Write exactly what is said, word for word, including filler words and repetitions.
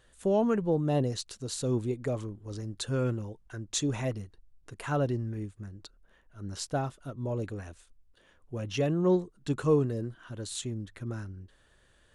Formidable menace to the Soviet government was internal and two-headed, the Kaledin movement and the staff at Mogilev, where General Dukhonin had assumed command.